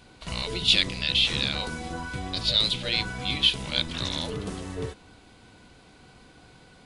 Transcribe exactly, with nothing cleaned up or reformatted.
I'll be checking that shit out. That sounds pretty useful after all.